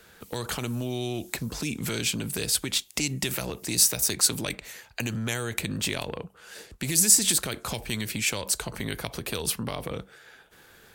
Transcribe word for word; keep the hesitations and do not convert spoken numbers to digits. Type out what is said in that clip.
or a kind of more complete version of this, which did develop the aesthetics of like an American giallo, because this is just like copying a few shots, copying a couple of kills from Bava.